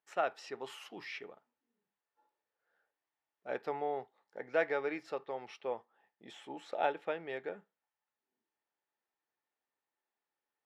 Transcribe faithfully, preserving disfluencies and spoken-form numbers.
Царь всего сущего. Поэтому, когда говорится о том, что Иисус Альфа и Омега,